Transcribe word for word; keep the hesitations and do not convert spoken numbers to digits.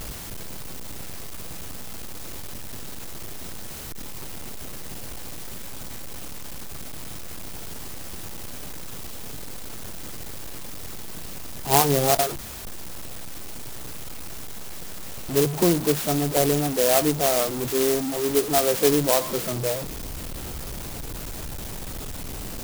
हाँ यार, बिल्कुल कुछ समय पहले मैं गया भी था। मुझे मूवी देखना वैसे भी बहुत पसंद है।